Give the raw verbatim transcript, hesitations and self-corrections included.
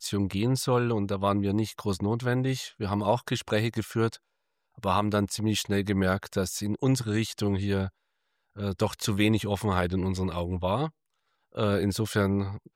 Aktion gehen soll und da waren wir nicht groß notwendig. Wir haben auch Gespräche geführt, aber haben dann ziemlich schnell gemerkt, dass in unsere Richtung hier äh, doch zu wenig Offenheit in unseren Augen war. Äh, insofern